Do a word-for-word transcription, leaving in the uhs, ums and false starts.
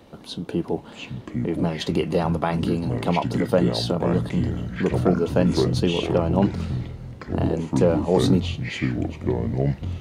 some people, some people who've managed to get down the banking and come up to the fence, so have a look and look through the fence and see what's going on. And uh, also need